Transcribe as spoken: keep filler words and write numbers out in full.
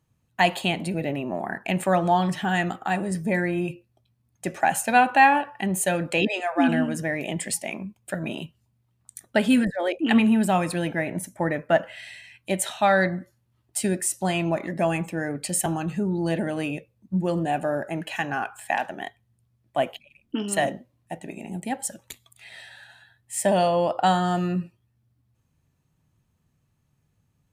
I can't do it anymore. And for a long time, I was very depressed about that. And so dating a runner mm-hmm. was very interesting for me. But he was really, I mean, he was always really great and supportive, but it's hard to explain what you're going through to someone who literally will never and cannot fathom it, like you mm-hmm. said at the beginning of the episode. So, um,